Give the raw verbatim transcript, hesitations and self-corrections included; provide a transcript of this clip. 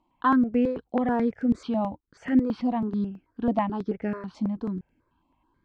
आं बे अराय खोमसियाव साननि सोरांनि रोदा नागिरगासिनो दं।